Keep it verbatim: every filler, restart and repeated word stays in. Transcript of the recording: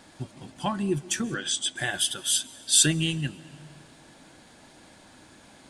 A, a party of tourists passed us, singing and